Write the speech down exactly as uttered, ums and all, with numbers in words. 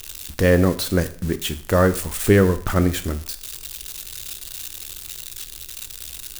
Dare not let Richard go for fear of punishment.